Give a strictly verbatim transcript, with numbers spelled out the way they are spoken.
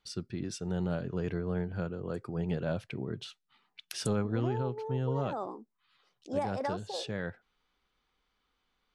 recipes, and then I later learned how to like wing it afterwards. So it really oh, helped me a lot. Well. I yeah, got it to also, share.